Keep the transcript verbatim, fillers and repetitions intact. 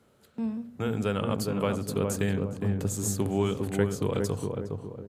mhm. ne, in seiner Art und Weise zu erzählen. Und das ist sowohl auf Tracks so als auch